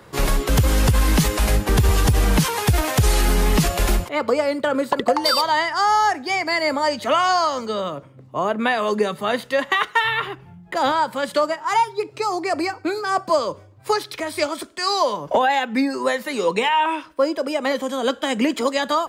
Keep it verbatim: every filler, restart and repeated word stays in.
ए भैया इंटरमिशन खुलने वाला है और ये मैंने मारी छलांग और मैं हो गया फर्स्ट। कहाँ फर्स्ट हो गए? अरे ये क्या हो गया भैया? आप फर्स्ट कैसे हो सकते हो? ओए अभी वैसे ही हो गया। वही तो भैया मैंने सोचा था, लगता है ग्लिच हो गया था।